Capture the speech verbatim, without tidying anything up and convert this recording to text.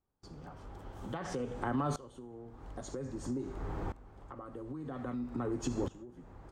That said, I must also express dismay about the way that that narrative was woven.